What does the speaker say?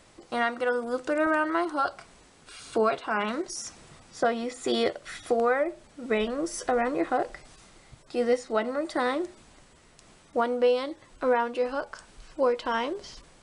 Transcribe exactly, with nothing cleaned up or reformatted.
and I'm going to loop it around my hook four times. So you see four rings around your hook. Do this one more time. One band around your hook four times.